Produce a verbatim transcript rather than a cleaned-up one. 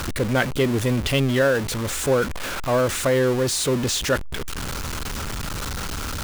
He could not get within ten yards of a fort. Our fire was so destructive.